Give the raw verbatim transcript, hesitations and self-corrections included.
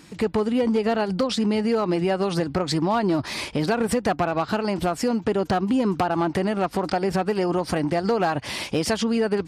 que podrían llegar al dos coma cinco a mediados del próximo año. Es la receta para bajar la inflación, pero también para mantener la fortaleza del euro frente al dólar. Esa subida del